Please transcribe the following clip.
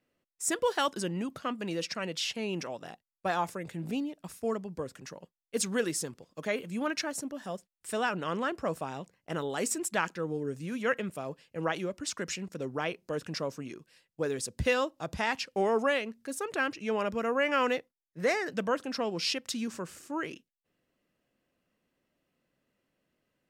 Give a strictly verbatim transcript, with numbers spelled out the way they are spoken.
Simple Health is a new company that's trying to change all that by offering convenient, affordable birth control. It's really simple, okay? If you want to try Simple Health, fill out an online profile, and a licensed doctor will review your info and write you a prescription for the right birth control for you, whether it's a pill, a patch, or a ring, because sometimes you want to put a ring on it. Then the birth control will ship to you for free.